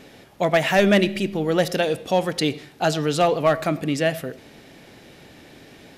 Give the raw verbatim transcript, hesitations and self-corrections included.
or by how many people were lifted out of poverty as a result of our company's effort.